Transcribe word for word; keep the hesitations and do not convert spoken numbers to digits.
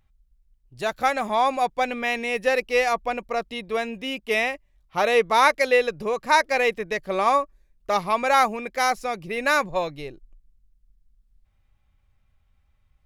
जखन हम अपन मैनेजरकेँ अपन प्रतिद्वन्द्वीकेँ हरयबाक लेल धोखा करैत देखलहुँ तऽ हमरा हुनकासँ घृणा भऽ गेल।